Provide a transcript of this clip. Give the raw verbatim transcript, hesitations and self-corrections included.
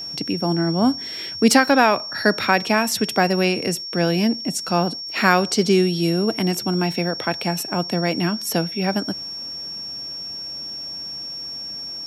to be vulnerable. We talk about her podcast, which by the way is brilliant. It's called How to Do You, and it's one of my favorite podcasts out there right now. So if you haven't listened,